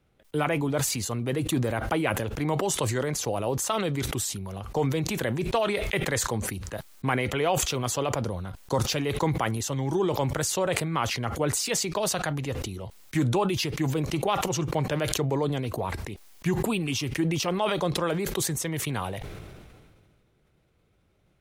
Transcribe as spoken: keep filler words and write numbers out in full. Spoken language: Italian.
La regular season vede chiudere appaiate al primo posto Fiorenzuola, Ozzano e Virtus Imola, con ventitré vittorie e tre sconfitte. Ma nei playoff c'è una sola padrona. Corcelli e compagni sono un rullo compressore che macina qualsiasi cosa capiti a tiro. Più dodici e più ventiquattro sul Ponte Vecchio Bologna nei quarti. Più quindici e più diciannove contro la Virtus in semifinale.